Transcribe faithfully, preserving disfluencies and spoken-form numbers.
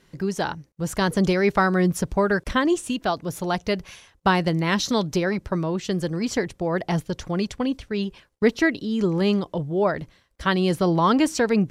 Guza. Wisconsin dairy farmer and supporter Connie Seefeld was selected by the National Dairy Promotions and Research Board as the twenty twenty-three Richard E. Ling Award. Connie is the longest-serving